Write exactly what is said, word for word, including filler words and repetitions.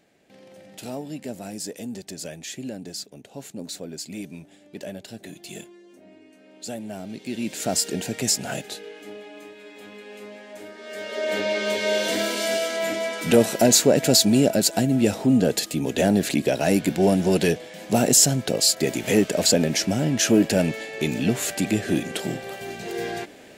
Traurigerweise endete sein schillerndes und hoffnungsvolles Leben mit einer Tragödie. Sein Name geriet fast in Vergessenheit. Doch als vor etwas mehr als einem Jahrhundert die moderne Fliegerei geboren wurde, war es Santos, der die Welt auf seinen schmalen Schultern in luftige Höhen trug.